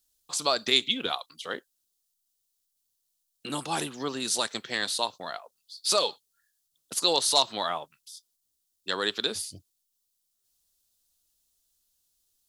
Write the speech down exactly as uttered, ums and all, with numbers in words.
about debuted albums, right? Nobody really is like comparing sophomore albums. So let's go with sophomore albums. Y'all ready for this?